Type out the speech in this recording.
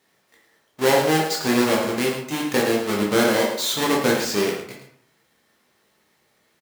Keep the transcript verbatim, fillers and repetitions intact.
L'uomo scriveva fumetti tenendoli però solo per sé.